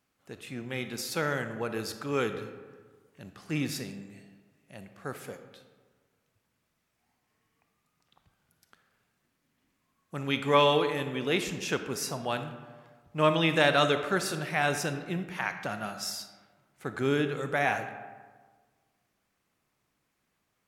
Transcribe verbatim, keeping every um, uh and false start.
that you may discern what is good and pleasing and perfect. When we grow in relationship with someone, normally that other person has an impact on us, for good or bad.